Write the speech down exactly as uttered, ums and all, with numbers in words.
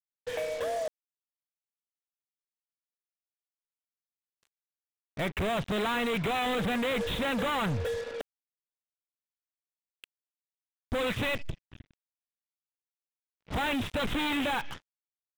Across the line he goes, and it's uh, gone. Pulls it. Finds the fielder.